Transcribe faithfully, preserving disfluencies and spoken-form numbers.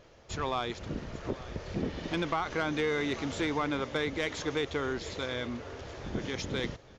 Centralised. In the background there you can see one of the big excavators. Um, they're just uh,